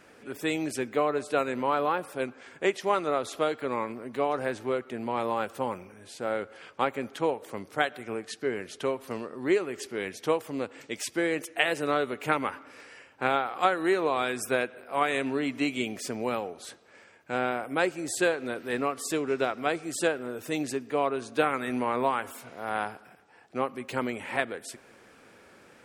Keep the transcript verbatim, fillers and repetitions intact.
the things that God has done in my life, and each one that I've spoken on, God has worked in my life on. So I can talk from practical experience, talk from real experience, talk from the experience as an overcomer. Uh, I realise that I am redigging some wells, uh, making certain that they're not silted up, making certain that the things that God has done in my life are not becoming habits.